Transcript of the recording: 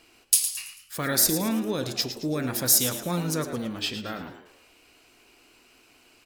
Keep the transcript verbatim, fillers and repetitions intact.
Farasi wangu alichukua nafasi ya kwanza kwenye mashindano.